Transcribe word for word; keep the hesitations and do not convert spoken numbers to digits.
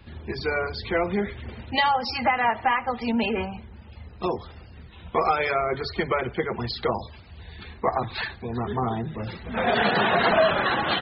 Is, uh, is Carol here? No, she's at a faculty meeting. Oh. Well, I uh, just came by to pick up my skull. Well, uh, well not mine, but...